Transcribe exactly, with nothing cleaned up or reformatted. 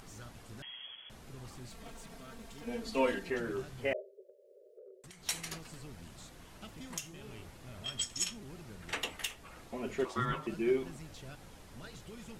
And install your carrier cat. One of the tricks to do